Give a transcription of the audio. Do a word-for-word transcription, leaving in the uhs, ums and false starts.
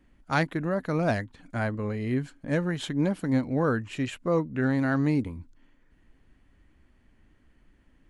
I could recollect, I believe, every significant word she spoke during our meeting.